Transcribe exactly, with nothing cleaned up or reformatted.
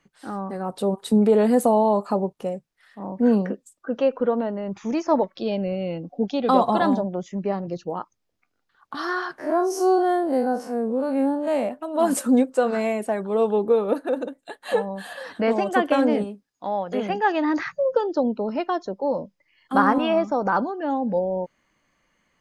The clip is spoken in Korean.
어, 내가 좀 준비를 해서 가볼게. 어, 그, 응. 그게 그러면은 둘이서 먹기에는 고기를 어, 몇 어, 그램 어. 정도 준비하는 게 좋아? 아, 그런 수는 내가 잘 모르긴 한데, 한번 어, 정육점에 잘 물어보고, 어, 내 어, 생각에는, 적당히. 어, 내 응. 생각에는 한 한 근 정도 해가지고, 많이 아, 해서 남으면 뭐,